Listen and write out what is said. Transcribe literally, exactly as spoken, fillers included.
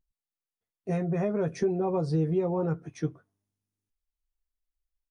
Em bi hev re çûn nava zêviya wan a piçûk